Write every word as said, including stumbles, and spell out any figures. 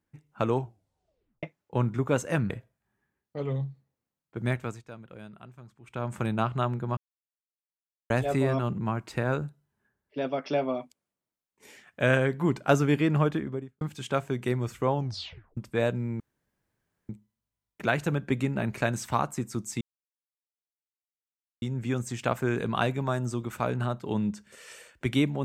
Hallo. Und Lukas M. Hallo. Bemerkt, was ich da mit euren Anfangsbuchstaben von den Nachnamen gemacht habe? Rathian und Martell. Clever, clever. Äh, gut, also wir reden heute über die fünfte Staffel Game of Thrones und werden gleich damit beginnen, ein kleines Fazit zu ziehen, wie uns die Staffel im Allgemeinen so gefallen hat, und begeben uns